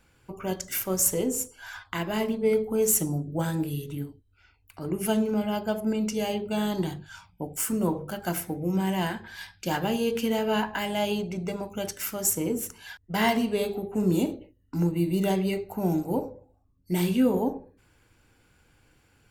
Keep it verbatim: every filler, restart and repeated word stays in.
Democratic Forces abaali beekwese mu ggwanga eryo oluvannyuma lwa gavumenti ya Uganda okufuna obukakafu obumala nti abayeekera ba Allied Democratic Forces baali beekukumye mu bibira by'e Congo nayo